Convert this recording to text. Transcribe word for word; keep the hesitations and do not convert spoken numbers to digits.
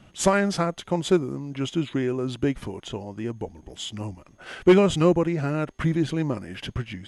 Science had to consider them just as real as Bigfoot or the abominable snowman, because nobody had previously managed to produce